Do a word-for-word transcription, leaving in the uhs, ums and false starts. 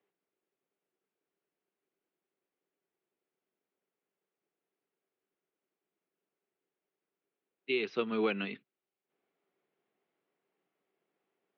Sí, soy muy bueno ahí.